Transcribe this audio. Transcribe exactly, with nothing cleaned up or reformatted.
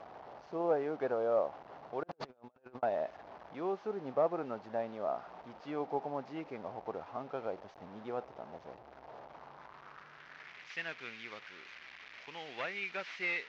そうは言うけどよ、俺たちが生まれる前、要するにバブルの時代には一応ここも G 県が誇る繁華街として賑わってたんだぜ。セナ君曰く、この Y ガセ